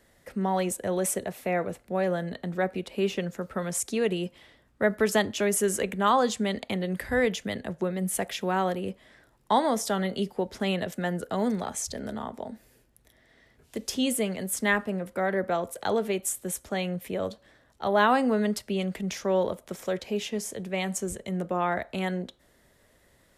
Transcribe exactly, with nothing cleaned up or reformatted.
Kamali's illicit affair with Boylan and reputation for promiscuity represent Joyce's acknowledgement and encouragement of women's sexuality, almost on an equal plane of men's own lust in the novel. The teasing and snapping of garter belts elevates this playing field, allowing women to be in control of the flirtatious advances in the bar and